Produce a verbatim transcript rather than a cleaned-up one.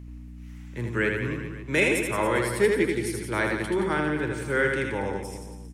In Britain, mains power is typically supplied at two hundred thirty volts.